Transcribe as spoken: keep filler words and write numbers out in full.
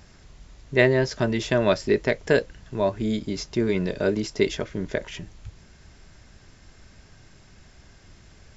Daniel's condition was detected while he is still in the early stage of infection